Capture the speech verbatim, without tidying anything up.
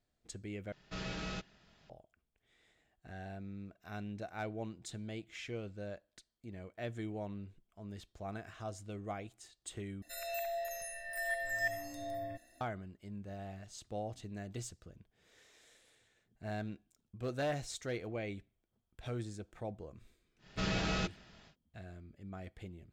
to be a very um, and I want to make sure that, you know, everyone on this planet has the right to environment in their sport, in their discipline. Um, but there straight away poses a problem, in my, um, in my opinion.